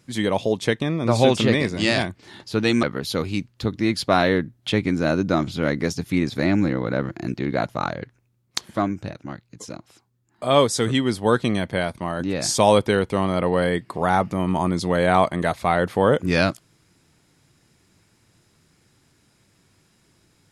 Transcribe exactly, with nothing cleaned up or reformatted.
So you get a whole chicken? And the whole chicken, amazing. Yeah. yeah. So they so he took the expired chickens out of the dumpster, I guess, to feed his family or whatever, and dude got fired from Pathmark itself. Oh, so he was working at Pathmark, yeah. saw that they were throwing that away, grabbed them on his way out, and got fired for it? Yeah.